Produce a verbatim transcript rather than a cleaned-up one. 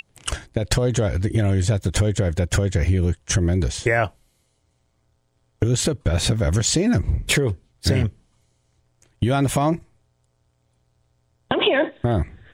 That toy drive, you know, he was at the toy drive. That toy drive, he looked tremendous. Yeah. It was the best I've ever seen him. True. Same. Yeah. You on the phone? I'm here. Oh.